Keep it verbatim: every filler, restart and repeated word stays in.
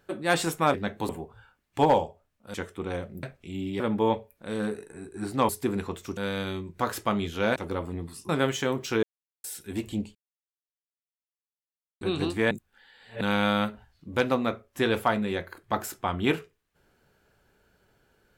Ja się zastanawiam jednak pozwu po które i ja wiem, bo e, znowu sztywnych odczuć e, Pax Pamir, ta gra w zastanawiam się, czy Wiking mm-hmm. dwie e, będą na tyle fajne jak Pax Pamir.